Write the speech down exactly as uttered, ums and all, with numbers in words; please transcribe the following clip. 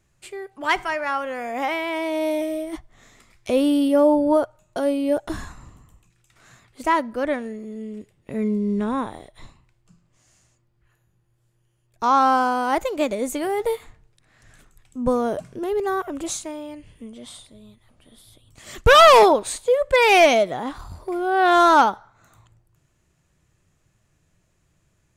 Wi-Fi router. Hey. Ayo. Ayo. Is that good or, or not? Uh, I think it is good. But maybe not. I'm just saying. I'm just saying. I'm just saying. Bro, stupid.